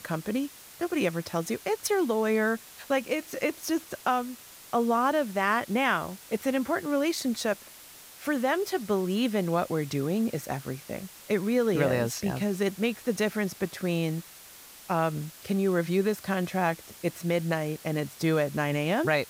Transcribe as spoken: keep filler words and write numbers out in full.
company. Nobody ever tells you it's your lawyer. Like it's it's just um, a lot of that. Now, it's an important relationship. For them to believe in what we're doing is everything. It really, it really is, is because yeah. it makes the difference between, um, can you review this contract? It's midnight and it's due at nine a.m. Right.